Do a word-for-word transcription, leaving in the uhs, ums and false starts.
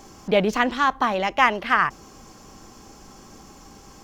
เดี๋ยวดิฉันพาไปแล้วกันค่ะ